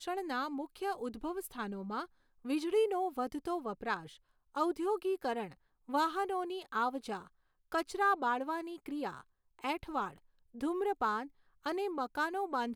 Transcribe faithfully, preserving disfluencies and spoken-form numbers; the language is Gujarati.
સંરક્ષણના મુખ્ય ઉદ્ભવસ્થાનોમાં વીજળીનો વધતો વપરાશ, ઔદ્યોગીકરણ, વાહનોની આવ જા, કચરા બાળવાની ક્રિયા, એઠવાડ, ધૂમ્રપાન અને મકાનો બાંધવાની